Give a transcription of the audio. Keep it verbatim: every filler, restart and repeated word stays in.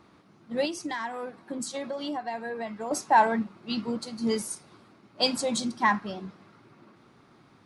The race narrowed considerably, however, when Ross Perot rebooted his insurgent campaign.